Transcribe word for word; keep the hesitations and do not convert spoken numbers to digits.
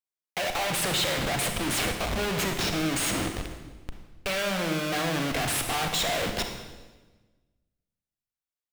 I also shared recipes for cold zucchini soup, heirloom melon gazpacho,